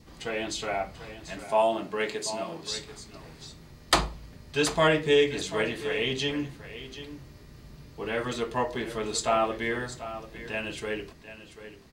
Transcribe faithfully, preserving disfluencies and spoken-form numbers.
tray and strap, and fall and break its nose. This party pig is ready for aging, whatever is appropriate for the style of beer, then it's ready to